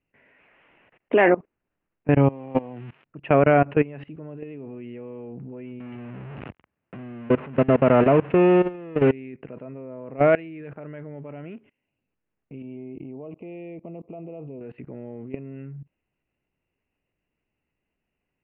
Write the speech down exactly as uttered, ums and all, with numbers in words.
Claro. Pero, pucha, ahora estoy así como te digo, y yo voy, voy juntando para el auto y tratando de ahorrar y dejarme como para mí. Y igual que con el plan de las deudas, así como bien,